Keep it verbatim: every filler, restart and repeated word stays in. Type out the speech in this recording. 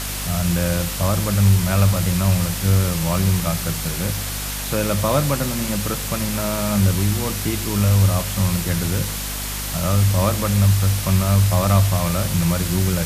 அந்த power button மேலே பார்த்தீங்கன்னா உங்களுக்கு வால்யூம் ராக்கர்ஸ் இருக்குது. ஸோ இதில் பவர் பட்டனை நீங்கள் ப்ரெஸ் பண்ணிங்கன்னா அந்த விவோ டி டூவில் ஒரு ஆப்ஷன் ஒன்று கேட்டுது. அதாவது பவர் பட்டனை ப்ரெஸ் பண்ணால் பவர் ஆஃப் ஆகலை, இந்த மாதிரி கூகுள்